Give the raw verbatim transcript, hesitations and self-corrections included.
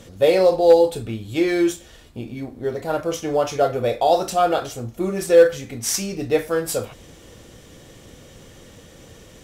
available to be used. You, you, you're the kind of person who wants your dog to obey all the time, not just when food is there, because you can see the difference of